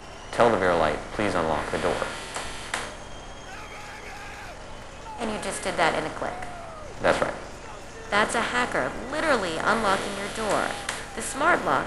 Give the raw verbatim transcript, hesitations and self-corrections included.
Tell the Verilight, please unlock the door. And you just did that in a click. That's right. That's a hacker literally unlocking your door. The smart lock